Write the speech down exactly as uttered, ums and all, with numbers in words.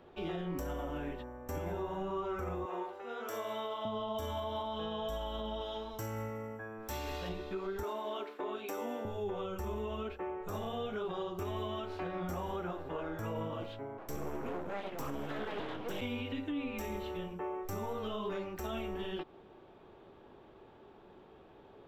In night you're overall. Thank you, Lord, for you are good, Lord of all gods and Lord of all lords. You made the creation, your loving kindness.